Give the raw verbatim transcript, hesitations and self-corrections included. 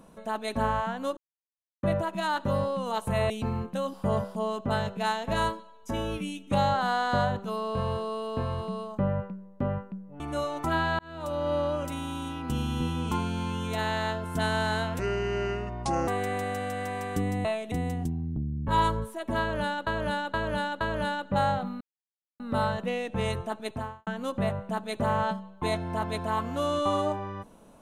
食べたのべたがとあせんとほほばががちりがとの香りに癒される朝からバラバラバラ晩までベタベタのベタベタベタベタの